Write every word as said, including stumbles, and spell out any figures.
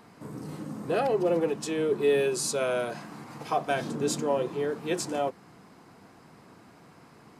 Now what I'm going to do is uh, hop back to this drawing here. It's now